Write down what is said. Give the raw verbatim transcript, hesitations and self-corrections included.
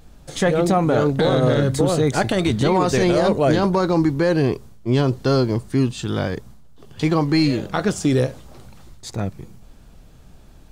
Track young, you talking about? Boy, uh, Too Sexy. I can't get G with that. Young, like, young boy gonna be better than Young Thug and Future. Like he gonna be. I can see that. Stop it.